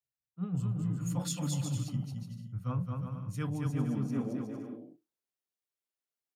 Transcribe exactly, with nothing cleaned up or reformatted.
onze rue Fort-sur-Sancy, vingt, zéro zéro zéro zéro.